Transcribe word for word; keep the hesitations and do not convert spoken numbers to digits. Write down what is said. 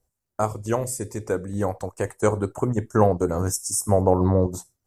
Ardian s'est établi en tant qu'acteur de premier plan de l'investissement dans le monde.